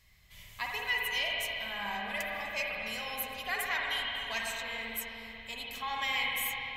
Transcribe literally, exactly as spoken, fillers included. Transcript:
I think that's it. Uh, one of my favorite meals. If you guys have any questions, any comments,